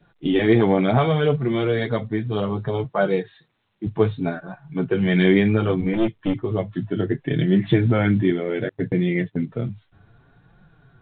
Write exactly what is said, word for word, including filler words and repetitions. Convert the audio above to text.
Y yo dije, bueno, déjame ver los primeros diez capítulos, a ver qué me parece. Y pues nada, me terminé viendo los mil y pico capítulos que tiene, mil ciento veintidós era que tenía en ese entonces.